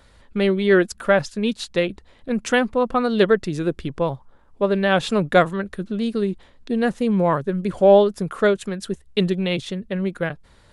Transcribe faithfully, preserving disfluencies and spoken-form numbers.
may rear its crest in each state and trample upon the liberties of the people, while the national government could legally do nothing more than behold its encroachments with indignation and regret.